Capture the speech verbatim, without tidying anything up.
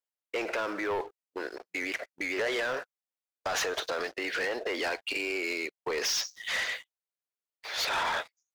En cambio, vivir, vivir allá va a ser totalmente diferente, ya que pues, o sea,